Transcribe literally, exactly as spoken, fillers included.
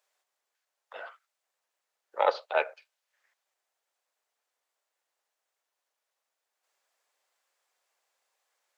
Aspetta.